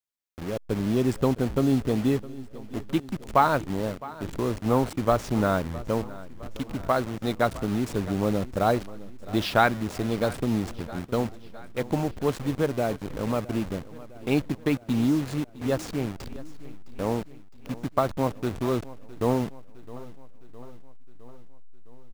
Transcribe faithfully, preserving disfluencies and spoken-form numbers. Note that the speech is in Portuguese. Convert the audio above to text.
E a pandemia, eles estão tentando entender o que que faz, né, as pessoas não se vacinarem. Então, o que que faz os negacionistas de um ano atrás deixarem de ser negacionistas. Então, é como fosse de verdade, é uma briga entre fake news e a ciência. Então, o que que faz com as pessoas estão